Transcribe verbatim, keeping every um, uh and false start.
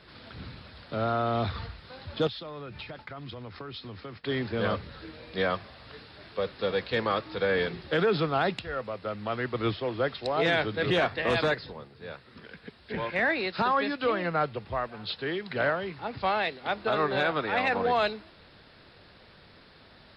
Uh, just so the check comes on the first and the fifteenth, you yeah. know. Yeah. But uh, they came out today, and it isn't. I care about that money, but it's those ex-wives. Yeah, that yeah, those ex-ones. Yeah. Well, Harry, it's how are you doing in that department, Steve? Gary? I'm fine. I've done. I don't uh, have any. I had money. one.